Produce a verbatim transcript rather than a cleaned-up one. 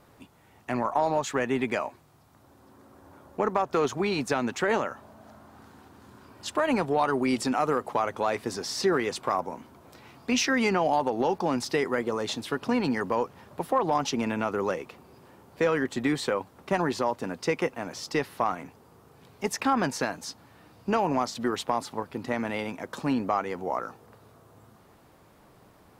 and we're almost ready to go. What about those weeds on the trailer? Spreading of water weeds and other aquatic life is a serious problem. Be sure you know all the local and state regulations for cleaning your boat before launching in another lake. Failure to do so can result in a ticket and a stiff fine. It's common sense. No one wants to be responsible for contaminating a clean body of water.